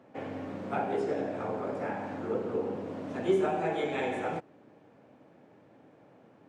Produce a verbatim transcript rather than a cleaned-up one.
บัตรไปเชิญเขาก็จะลดลงอันที่สำคัญยังไง